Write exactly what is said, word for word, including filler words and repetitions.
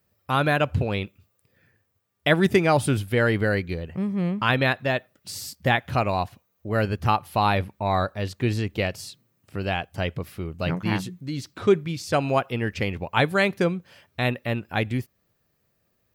I'm at a point. Everything else is very, very good. Mm-hmm. I'm at that that cutoff where the top five are as good as it gets for that type of food. Like okay. these these could be somewhat interchangeable. I've ranked them, and and I do